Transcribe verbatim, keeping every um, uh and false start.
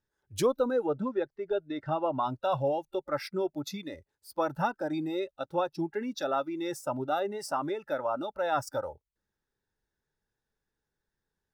જો તમે વધુ વ્યક્તિગત દેખાવા માંગતા હોવ તો પ્રશ્નો પૂછીને, સ્પર્ધા કરીને અથવા ચૂંટણી ચલાવીને સમુદાયને સામેલ કરવાનો પ્રયાસ કરો.